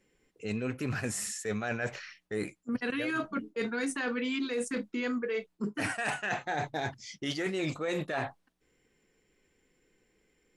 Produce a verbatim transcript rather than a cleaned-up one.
en últimas semanas. Eh, Me río porque no es abril, es septiembre. Y yo ni en cuenta.